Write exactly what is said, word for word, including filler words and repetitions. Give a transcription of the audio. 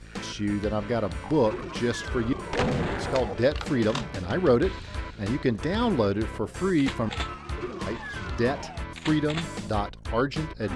you, then I've got a book just for you. It's called Debt Freedom, and I wrote it, and you can download it for free from debt freedom dot argent